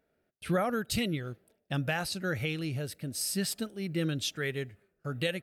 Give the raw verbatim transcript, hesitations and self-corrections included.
Throughout her tenure, Ambassador Haley has consistently demonstrated her dedication